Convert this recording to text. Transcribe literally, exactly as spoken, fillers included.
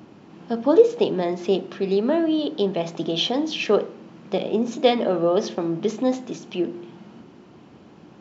A Police statement said preliminary investigations showed the incident arose from business dispute